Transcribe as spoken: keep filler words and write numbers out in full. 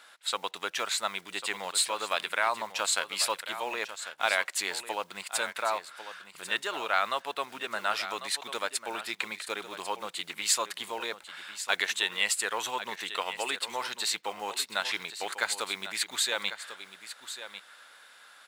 V sobotu večer s nami budete môcť sledovať v reálnom čase výsledky volieb a reakcie z volebných centrál. V nedeľu ráno potom budeme naživo diskutovať s politikmi, ktorí budú hodnotiť výsledky volieb. Ak ešte nie ste rozhodnutí, koho voliť, môžete si pomôcť našimi podcastovými diskusiami.